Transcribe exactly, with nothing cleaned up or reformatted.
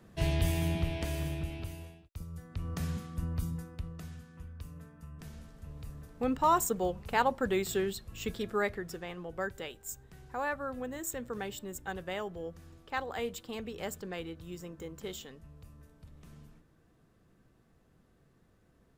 When possible, cattle producers should keep records of animal birth dates. However, when this information is unavailable, cattle age can be estimated using dentition.